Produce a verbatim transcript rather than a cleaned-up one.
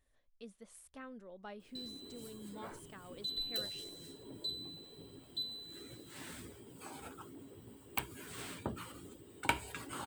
is the scoundrel by whose doing Moscow is perishing.